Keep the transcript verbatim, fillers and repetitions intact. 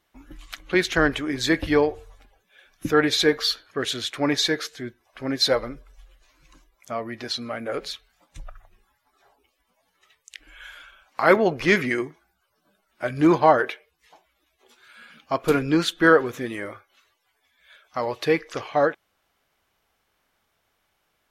Please turn to Ezekiel thirty-six, verses twenty-six through twenty-seven. I'll read this in my notes. I will give you a new heart. I'll put a new spirit within you. I will take the heart